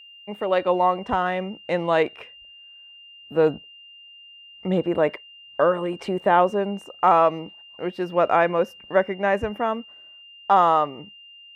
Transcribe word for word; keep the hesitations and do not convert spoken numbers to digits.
for like a long time in like the maybe like early two thousands, um, which is what I most recognize him from. Um,